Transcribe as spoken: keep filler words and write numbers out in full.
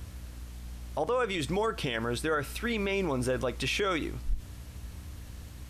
Although I've used more cameras, there are three main ones I'd like to show you.